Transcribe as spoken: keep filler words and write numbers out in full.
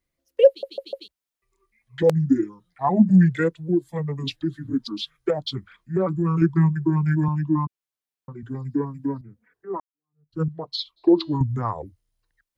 Gummy bear, how do we get more fun of the spiffy pictures? That's it. Yeah, granny, granny, granny, granny, granny, granny, granny, granny. Yeah, ten months. Go to him now.